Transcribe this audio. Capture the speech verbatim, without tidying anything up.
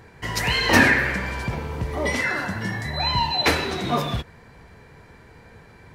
Oh. Oh.